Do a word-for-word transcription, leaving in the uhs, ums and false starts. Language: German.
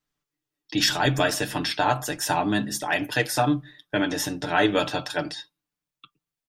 Die Schreibweise von Staatsexamen ist einprägsam, wenn man es in drei Wörter trennt.